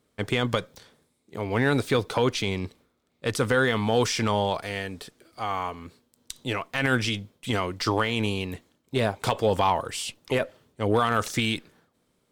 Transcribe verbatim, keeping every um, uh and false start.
nine p.m. But you know, when you're in the field coaching, it's a very emotional and um, you know, energy, you know, draining yeah. couple of hours. Yep. You know, we're on our feet.